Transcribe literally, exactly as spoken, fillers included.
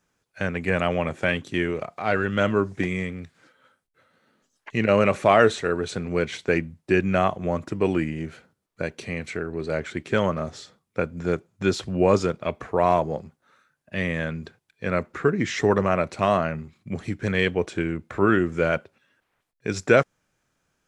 And again, I want to thank you. I remember being, you know, in a fire service in which they did not want to believe that cancer was actually killing us, that, that this wasn't a problem. And in a pretty short amount of time, we've been able to prove that it's definitely